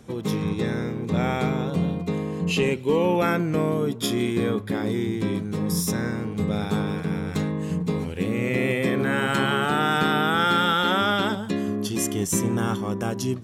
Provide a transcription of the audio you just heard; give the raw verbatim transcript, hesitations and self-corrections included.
de andar. Chegou a noite, eu caí no samba. Morena, te esqueci na roda de